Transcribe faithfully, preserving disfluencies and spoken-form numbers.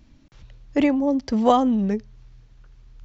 ремонт ванны